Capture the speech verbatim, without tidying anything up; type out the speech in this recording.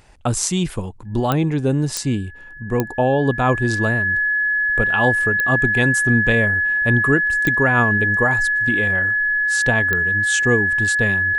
A sea folk, blinder than the sea, broke all about his land. But Alfred up against them bare, and gripped the ground and grasped the air, staggered and strove to stand.